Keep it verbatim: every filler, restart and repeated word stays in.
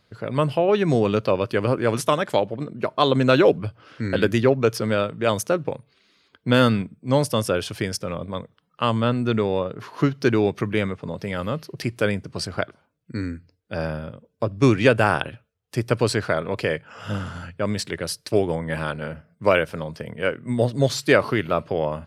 Man har ju målet av att jag vill, jag vill stanna kvar på ja, alla mina jobb. Mm. Eller det jobbet som jag blir anställd på. Men någonstans där så finns det nog att man använder då, skjuter då problemet på någonting annat och tittar inte på sig själv. Mm. Uh, och att börja där. Titta på sig själv. Okej, okay, jag har misslyckats två gånger här nu. Vad är det för någonting? Jag, må, måste jag skylla på